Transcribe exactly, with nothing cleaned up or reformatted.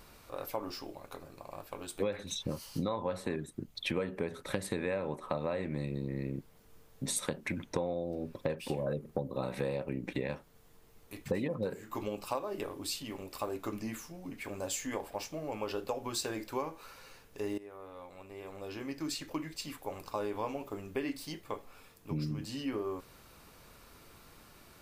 à faire le show hein, quand même, à faire le spectacle. Ouais, c'est sûr. Non, en vrai, c'est, tu vois, il peut être très sévère au travail, mais il serait tout le temps prêt pour aller prendre un verre, une bière. Et puis, d'ailleurs, vu comment on travaille aussi, on travaille comme des fous, et puis on assure, franchement, moi j'adore bosser avec toi, et euh, on est, on n'a jamais été aussi productif, quoi. On travaille vraiment comme une belle équipe, donc mmh. je me dis... Euh,